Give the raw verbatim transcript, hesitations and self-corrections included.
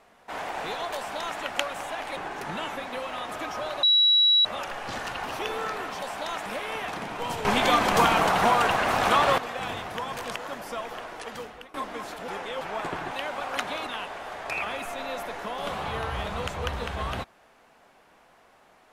He almost lost it for a second. Nothing doing on control of the puck. Huge. Just lost hand. Whoa, he got rattled hard. Not only that, he dropped this himself and go pick up his twin. There, but regain that. Icing is the call here, and those wouldn't have gone.